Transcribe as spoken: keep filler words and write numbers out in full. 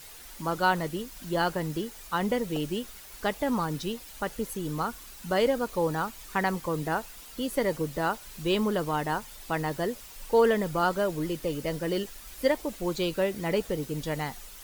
மகாநதி, யாகண்டி, அண்டர்வேதி, கட்டமாஞ்சி, பட்டிசீமா, பைரவகோனா, ஹனம்கொண்டா, கீசரகுட்டா, வேமுலவாடா, பனகல், கோலனுபாக உள்ளிட்ட இடங்களில் சிறப்பு பூஜைகள் நடைபெறுகின்றன.